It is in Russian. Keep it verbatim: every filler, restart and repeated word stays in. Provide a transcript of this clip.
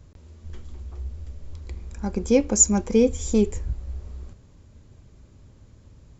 а где посмотреть хит